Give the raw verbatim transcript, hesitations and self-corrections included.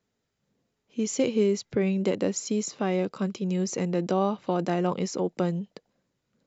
he said he is praying that the ceasefire continues and the door for dialogue is opened